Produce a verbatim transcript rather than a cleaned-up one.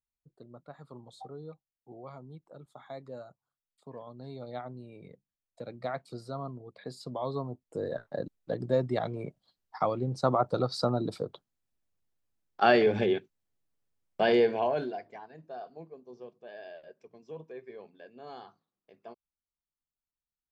المتاحف المصرية جواها مئة ألف حاجة فرعونية يعني، ترجعك في الزمن وتحس بعظمة الأجداد يعني، حوالين سبعة آلاف سنة اللي فاتوا. ايوه ايوه. طيب هقول لك، يعني انت ممكن تزور تكون زرت ايه في يوم، لان انا انت